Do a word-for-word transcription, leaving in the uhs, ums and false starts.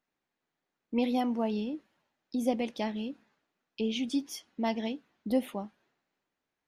Myriam Boyer, Isabelle Carré et Judith Magrez deux fois.